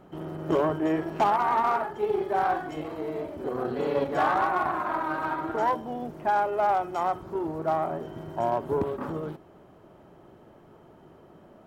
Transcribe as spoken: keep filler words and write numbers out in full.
তোরে সাথীরা চলে যায়, তবু খেলা না ফুরায় অবধূত।